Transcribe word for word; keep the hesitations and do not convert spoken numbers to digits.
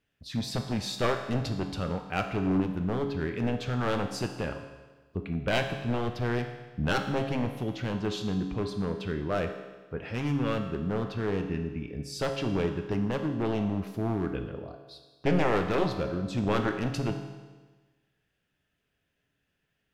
to simply start into the tunnel after we leave the military and then turn around and sit down, looking back at the military, not making a full transition into post-military life, but hanging on to the military identity in such a way that they never really move forward in their lives. Then there are those veterans who wander into the